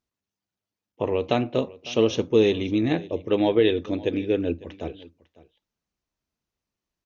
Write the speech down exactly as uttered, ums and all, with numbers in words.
Por lo tanto, solo se puede eliminar o promover el contenido en el portal.